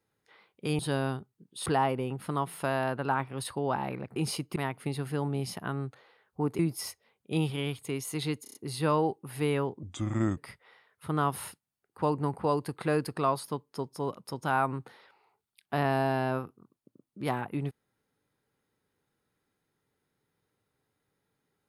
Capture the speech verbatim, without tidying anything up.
In zijn slijding vanaf uh, de lagere school eigenlijk. Instituut, ja, ik vind zoveel mis aan hoe het U T ingericht is. Er zit zoveel druk. Vanaf quote-non-quote de kleuterklas tot, tot, tot, tot aan uh, ja, universiteit.